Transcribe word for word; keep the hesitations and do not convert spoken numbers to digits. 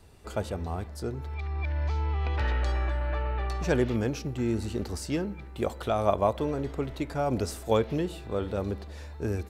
erfolgreich am Markt sind. Ich erlebe Menschen, die sich interessieren, die auch klare Erwartungen an die Politik haben. Das freut mich, weil damit äh,